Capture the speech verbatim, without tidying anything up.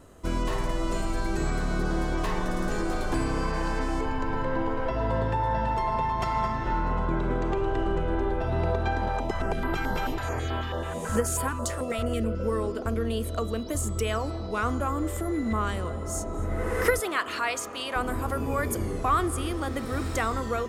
The subterranean world underneath Olympus Dale wound on for miles. Cruising at high speed on their hoverboards, Bonzi led the group down a road